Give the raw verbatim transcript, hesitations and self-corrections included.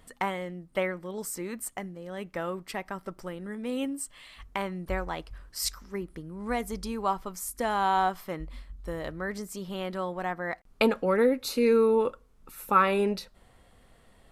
and their little suits, and they like go check out the plane remains, and they're like scraping residue off of stuff and the emergency handle, whatever, in order to find